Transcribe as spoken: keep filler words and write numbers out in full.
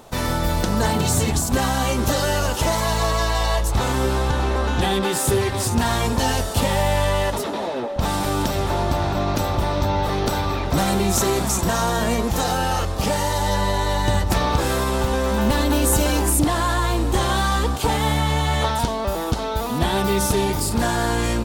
ninety-six point nine The Cat. ninety-six point nine The Cat. ninety-six point nine The Cat. ninety-six point nine The Cat. ninety-six point nine